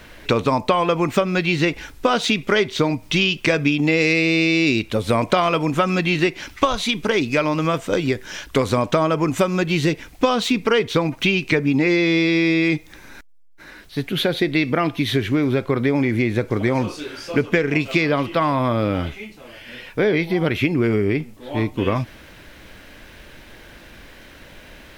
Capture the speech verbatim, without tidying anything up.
De temps en temps, la bonne femme me disait, pas si près de son petit cabinet. De temps en temps, la bonne femme me disait, pas si près, galant de ma feuille. De temps en temps, la bonne femme me disait, pas si près de son petit cabinet. C'est tout ça, c'est des branles qui se jouaient aux accordéons, les vieilles accordéons. Ça, ça, le père Riquet dans le temps. Euh... Oui, oui, des machines, oui, oui, oui, c'est courant.